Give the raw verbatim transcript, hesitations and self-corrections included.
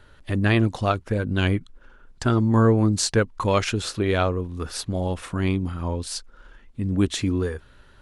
At nine o'clock that night, Tom Merwin stepped cautiously out of the small frame house in which he lived.